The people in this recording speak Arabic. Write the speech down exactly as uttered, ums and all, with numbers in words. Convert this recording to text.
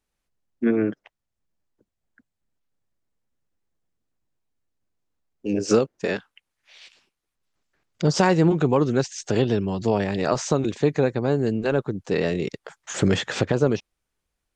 مم. بالظبط يعني. بس عادي ممكن برضو الناس تستغل الموضوع، يعني اصلا الفكره كمان ان انا كنت يعني في مش في كذا